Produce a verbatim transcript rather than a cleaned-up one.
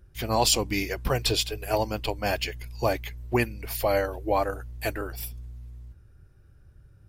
It can also be apprenticed in elemental magic, like wind, fire, water, and earth.